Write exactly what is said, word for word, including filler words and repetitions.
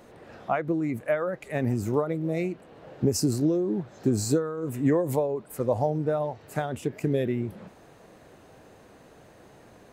I believe Eric and his running mate, Missus Liu, deserve your vote for the Holmdel Township Committee